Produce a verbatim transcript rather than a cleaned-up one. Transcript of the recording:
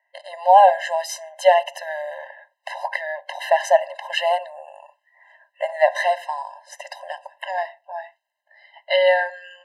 Et moi, j'aurais aussi une directe pour, que, pour faire ça l'année prochaine ou l'année d'après. Enfin, c'était trop bien, quoi. Ouais, ouais. Et... Euh...